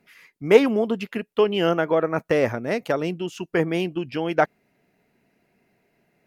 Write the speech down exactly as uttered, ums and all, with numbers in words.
meio mundo de kryptoniano agora na Terra, né? Que além do Superman, do John e da